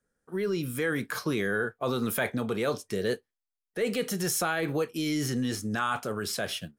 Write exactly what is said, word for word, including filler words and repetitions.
really very clear, other than the fact nobody else did it. They get to decide what is and is not a recession.